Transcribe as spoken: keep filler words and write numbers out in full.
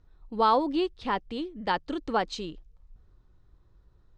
वाऊगी ख्याती दातृत्वाची।